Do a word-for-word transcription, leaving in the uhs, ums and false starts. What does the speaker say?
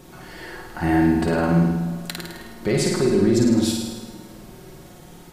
And um, basically the reasons